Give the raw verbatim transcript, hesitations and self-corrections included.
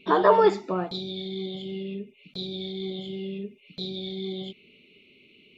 А домой спать.